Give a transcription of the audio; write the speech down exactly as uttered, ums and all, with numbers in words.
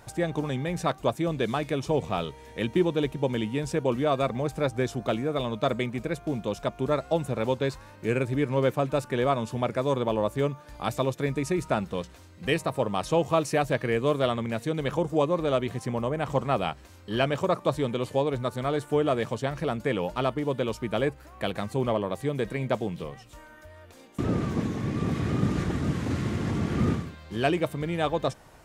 Con una inmensa actuación de Michael Souhal. El pívot del equipo melillense volvió a dar muestras de su calidad al anotar veintitrés puntos, capturar once rebotes y recibir nueve faltas que elevaron su marcador de valoración hasta los treinta y seis tantos. De esta forma, Souhal se hace acreedor de la nominación de mejor jugador de la vigésimo novena jornada. La mejor actuación de los jugadores nacionales fue la de José Ángel Antelo, ala pívot del Hospitalet, que alcanzó una valoración de treinta puntos. La Liga Femenina agota